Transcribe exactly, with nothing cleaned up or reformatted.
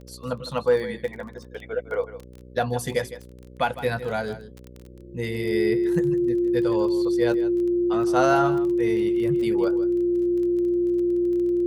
una persona puede vivir técnicamente sin películas, pero la música es parte natural de, de, de todos, sociedad avanzada de, y antigua.